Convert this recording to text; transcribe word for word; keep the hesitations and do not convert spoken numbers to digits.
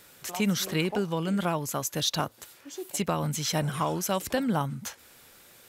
Tino Strebel wollen raus aus der Stadt. Sie bauen sich ein Haus auf dem Land.